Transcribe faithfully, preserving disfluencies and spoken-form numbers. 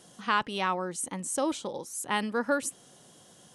happy hours and socials and rehearse